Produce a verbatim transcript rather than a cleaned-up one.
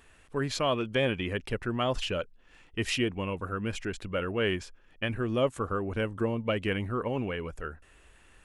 for he saw that vanity had kept her mouth shut, if she had won over her mistress to better ways, and her love for her would have grown by getting her own way with her.